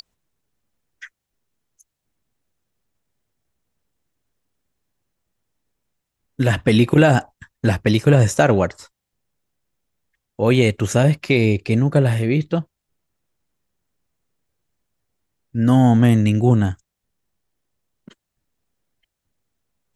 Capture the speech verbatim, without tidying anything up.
Las películas, las películas de Star Wars. Oye, ¿tú sabes que, que nunca las he visto? No, men, ninguna.